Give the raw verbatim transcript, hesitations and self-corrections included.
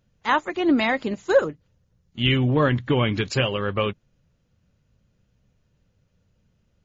African-American food. You weren't going to tell her about